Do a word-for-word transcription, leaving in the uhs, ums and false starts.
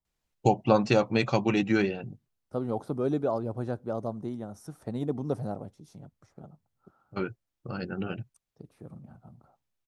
Toplantı yapmayı kabul ediyor yani. Tabii yoksa böyle bir al yapacak bir adam değil yani. Sırf Fener yine bunu da Fenerbahçe için yapmış bir adam. Evet. Aynen öyle. Seçiyorum ya kanka.